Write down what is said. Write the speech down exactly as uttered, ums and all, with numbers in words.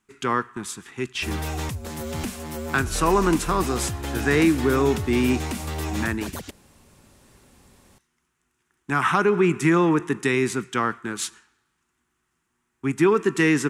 darkness have hit you. And Solomon tells us they will be many. Now, how do we deal with the days of darkness? We deal with the days of